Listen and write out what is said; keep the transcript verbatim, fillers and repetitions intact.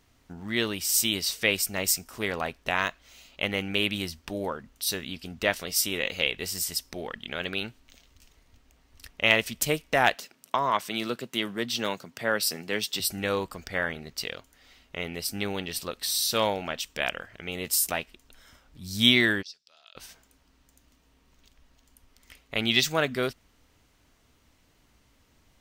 really see his face nice and clear like that, and then maybe his board, so that you can definitely see that, hey, this is his board, you know what I mean? And if you take that off and you look at the original comparison, there's just no comparing the two. And this new one just looks so much better. I mean, it's like years above. And you just want to go